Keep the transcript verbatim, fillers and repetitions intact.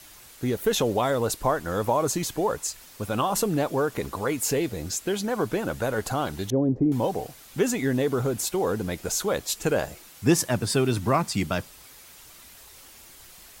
the official wireless partner of Odyssey Sports. With an awesome network and great savings, there's never been a better time to join T-Mobile. Visit your neighborhood store to make the switch today. This episode is brought to you by